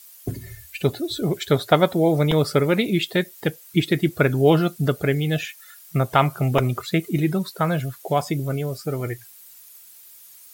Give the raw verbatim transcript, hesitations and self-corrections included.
Ще, ще оставят Low Vanilla сървъри и ще, те, и ще ти предложат да преминеш натам към Burning Crusade или да останеш в Classic Vanilla сървърите.